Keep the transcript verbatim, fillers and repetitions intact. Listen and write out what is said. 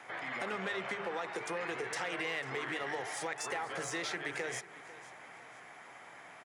I know many people like to throw to the tight end, maybe in a little flexed out position because